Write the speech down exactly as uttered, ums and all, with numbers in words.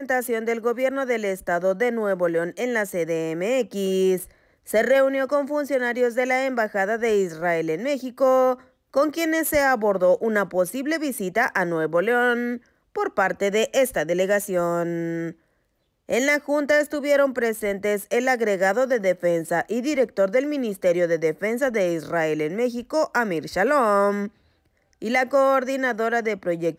Presentación del Gobierno del Estado de Nuevo León en la C D M X. Se reunió con funcionarios de la Embajada de Israel en México, con quienes se abordó una posible visita a Nuevo León por parte de esta delegación. En la junta estuvieron presentes el agregado de Defensa y director del Ministerio de Defensa de Israel en México, Amir Shalom, y la coordinadora de proyectos